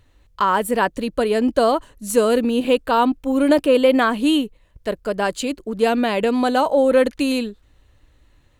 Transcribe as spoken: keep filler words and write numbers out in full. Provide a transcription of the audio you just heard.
आज रात्रीपर्यंत जर मी हे काम पूर्ण केले नाही तर कदाचित उद्या मॅडम मला ओरडतील.